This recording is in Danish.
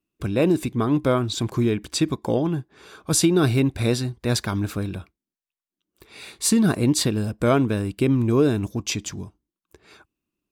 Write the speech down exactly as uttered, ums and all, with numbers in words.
På landet fik mange børn, som kunne hjælpe til på gårdene, og senere hen passe deres gamle forældre. Siden har antallet af børn været igennem noget af en rutsjetur.